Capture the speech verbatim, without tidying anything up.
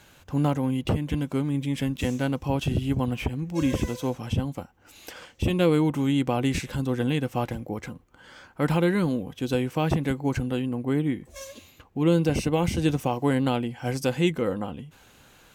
同那种以天真的革命精神简单地抛弃以往的全部历史的做法相反，现代唯物主义把历史看作人类的发展过程，而它的任务就在于发现这个过程的运动规律。无论在十八世纪的法国人那里，还是在黑格尔那里，